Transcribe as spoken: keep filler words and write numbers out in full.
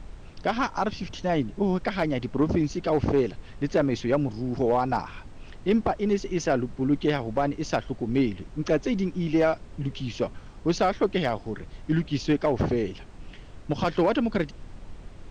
ka ha R fifty-nine o hokahanya diprovinsi kaofela le tsamaiso ya moruo wa naha, empa e ne se e sa bolokeha hobane e sa hlokomelwe. Nqa tse ding ile ya lokiswa ho sa hlokeha hore e lokiswe kaofela. Mokgatlo wa Democratic